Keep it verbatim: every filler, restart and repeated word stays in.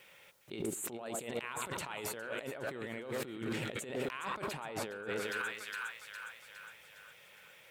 It's like an appetizer. And, okay, we're going to go food. It's an appetizer